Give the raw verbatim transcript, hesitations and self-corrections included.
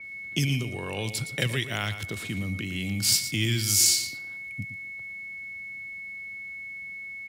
In the world, every act of human beings is